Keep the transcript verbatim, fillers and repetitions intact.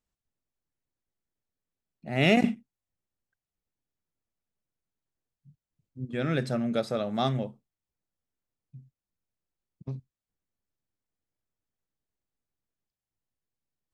¿Eh? Yo no le he echado nunca sal a un mango.